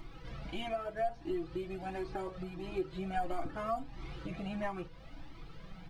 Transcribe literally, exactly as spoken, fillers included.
Email address is d b windows help d b at gmail dot com. You can email me